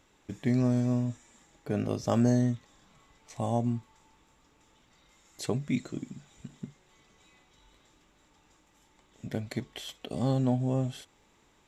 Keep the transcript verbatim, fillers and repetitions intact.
Dünger, ja. Können da sammeln. Farben. Zombie-Grün. Und dann gibt's da noch was.